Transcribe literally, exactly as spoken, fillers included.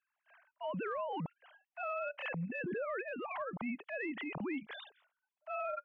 on their own. Uh, and then there is our beat at eighteen weeks. Uh,